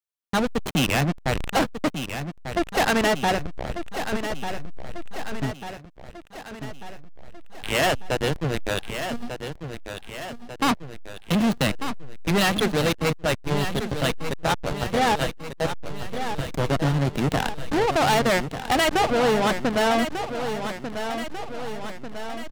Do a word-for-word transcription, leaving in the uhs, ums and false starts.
How was the tea? I haven't tried it. How was the tea? I haven't tried it. I mean, I've had it before. I mean, I've had it before. I mean, I've had it before. I mean, I've had it before. Yes, that is really good. Yes, that is really good. Yes, that is really good. Interesting. You can actually really taste like you actually like the chocolate. Like, yeah. Like, yeah. Like, I don't know how they do that. I don't know either. And I don't really want to know. I don't really want to know. I don't really want to know.